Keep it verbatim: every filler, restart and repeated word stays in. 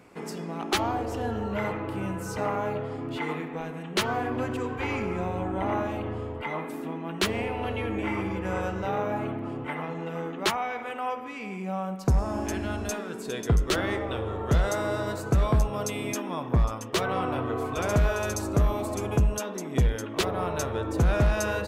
Into my eyes and look inside, shaded by the night, but you'll be alright. Call for my name when you need a light, and I'll arrive and I'll be on time. And I never take a break, never rest. No money on my mind, but I'll never flex. No student of the year, but I'll never test.